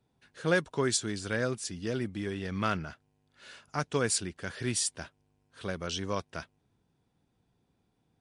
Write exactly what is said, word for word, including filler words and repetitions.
Hleb koji su Izraelci jeli bio je mana, a to je slika Hrista, hleba života.